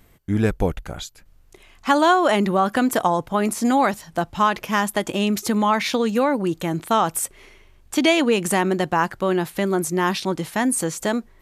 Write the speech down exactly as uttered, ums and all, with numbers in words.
Yle Podcast. Hello and welcome to All Points North, the podcast that aims to marshal your weekend thoughts. Today we examine the backbone of Finland's national defense system,